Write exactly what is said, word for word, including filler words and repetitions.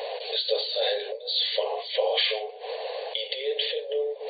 ist das Verhältnis von Forschung, Ideenfindung